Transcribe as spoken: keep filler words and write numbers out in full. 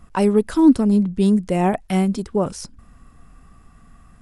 I recount on it being there, and it was.